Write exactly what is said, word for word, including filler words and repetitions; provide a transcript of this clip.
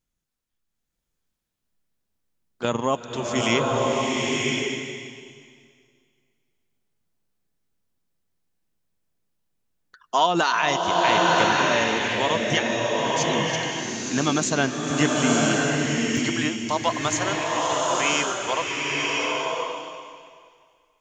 جربت فيليه. اه لا عادي عادي، جنب آه، الحوارات دي عادي، مفيش اي مشكله. انما مثلا تجيب لي تجيب لي طبق مثلا، بوريه والحوارات دي.